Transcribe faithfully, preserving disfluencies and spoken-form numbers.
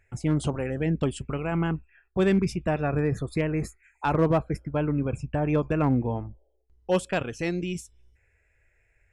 sobre el evento y su programa, pueden visitar las redes sociales arroba Festival Universitario del Hongo. Oscar Reséndiz,